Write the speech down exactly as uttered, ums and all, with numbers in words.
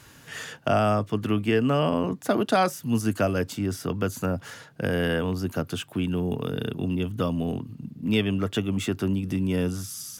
A po drugie, no cały czas muzyka leci, jest obecna e, muzyka też Queenu e, u mnie w domu. Nie wiem, dlaczego mi się to nigdy nie z,